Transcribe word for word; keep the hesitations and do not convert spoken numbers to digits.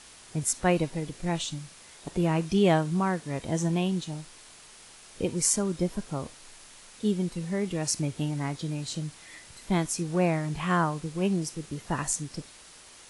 in spite of her depression at the idea of Margaret as an angel. It was so difficult, even to her dressmaking imagination, to fancy where and how the wings would be fastened to